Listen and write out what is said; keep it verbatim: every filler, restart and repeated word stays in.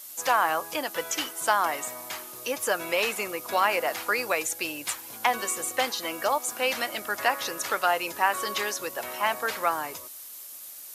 style in a petite size. It's amazingly quiet at freeway speeds, and the suspension engulfs pavement imperfections, providing passengers with a pampered ride.